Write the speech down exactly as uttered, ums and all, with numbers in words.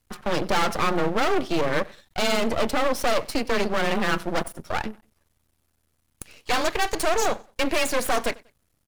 point dots on the road here, and a total set two thirty-one and a half. What's the play? Yeah, I'm looking at the total in Pacers Celtic.